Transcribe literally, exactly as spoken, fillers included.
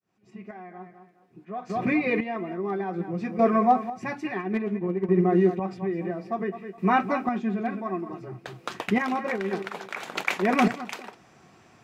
सिकाएका drugs free area भनेर उहाँले आज घोषित गर्नुभयो। साँच्चै नै हामीले भोलिको दिनमा यो ड्रग्स फ्री एरिया सबै मार्तम कन्स्टिट्युसनलाई बनाउनुपर्छ। यहाँ मात्रै होइन, हेर्नुहोस्